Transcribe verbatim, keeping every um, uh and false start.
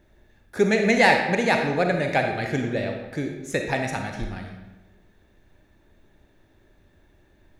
คือไม่ไม่อยากไม่ได้อยากรู้ว่าดำเนินการอยู่ไหมคือรู้แล้วคือเสร็จภายในสามนาทีไหม